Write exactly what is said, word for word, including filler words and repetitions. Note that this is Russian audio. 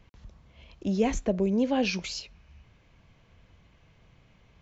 я с тобой не вожусь